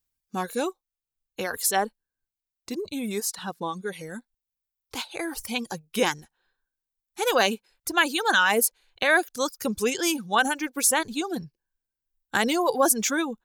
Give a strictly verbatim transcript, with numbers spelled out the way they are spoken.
Margot? Eric said. Didn't you used to have longer hair? The hair thing again. Anyway, to my human eyes, Eric looked completely one hundred percent human. I knew it wasn't true,